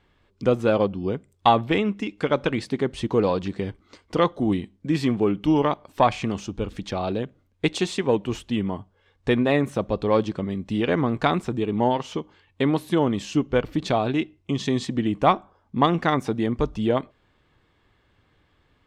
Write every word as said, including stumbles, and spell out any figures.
da zero a due, ha venti caratteristiche psicologiche, tra cui disinvoltura, fascino superficiale, eccessiva autostima, tendenza patologica a mentire, mancanza di rimorso, emozioni superficiali, insensibilità, mancanza di empatia,